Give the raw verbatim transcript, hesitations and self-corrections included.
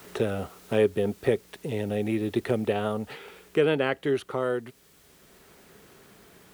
uh, I had been picked and I needed to come down, get an actor's card,